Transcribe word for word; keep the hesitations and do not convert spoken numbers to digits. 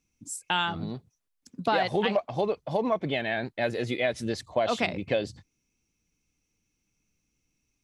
Um, mm-hmm. But yeah, hold, I, them up, hold, hold them up again, Anne, as, as you answer this question, okay. because